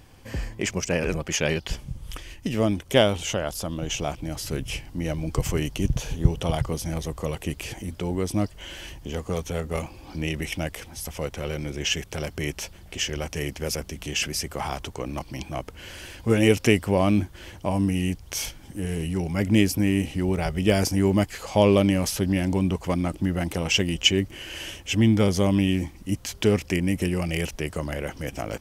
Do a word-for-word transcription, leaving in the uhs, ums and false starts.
és most ez nap is eljött. Így van, kell saját szemmel is látni azt, hogy milyen munka folyik itt, jó találkozni azokkal, akik itt dolgoznak, és gyakorlatilag a Néviknek ezt a fajta ellenőrzési telepét, kísérleteit vezetik és viszik a hátukon nap mint nap. Olyan érték van, amit jó megnézni, jó rá vigyázni, jó meghallani azt, hogy milyen gondok vannak, miben kell a segítség, és mindaz, ami itt történik, egy olyan érték, amelyre méltán lehet